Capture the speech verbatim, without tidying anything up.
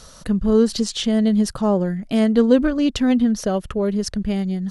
composed his chin in his collar, and deliberately turned himself toward his companion.